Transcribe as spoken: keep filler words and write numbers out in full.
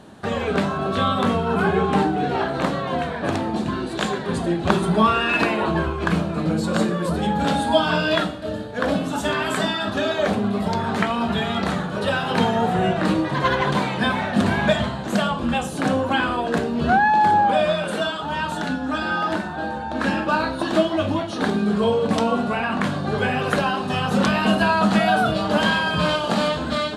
Go, go, ground.